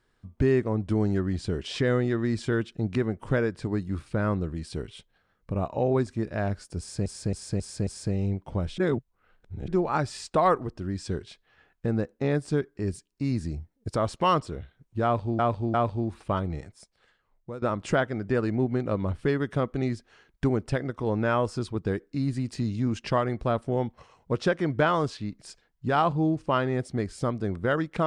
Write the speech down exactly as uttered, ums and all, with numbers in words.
Big on doing your research, sharing your research, and giving credit to where you found the research. But I always get asked the same, same, same, same question. Do I start with the research? And the answer is easy. It's our sponsor, Yahoo, Yahoo, Yahoo Finance. Whether I'm tracking the daily movement of my favorite companies, doing technical analysis with their easy-to-use charting platform, or checking balance sheets, Yahoo Finance makes something very